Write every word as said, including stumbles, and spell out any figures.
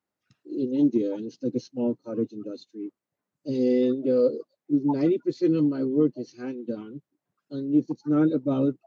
in India, and it's like a small cottage industry. And uh, ninety percent of my work is hand done. And if it's not about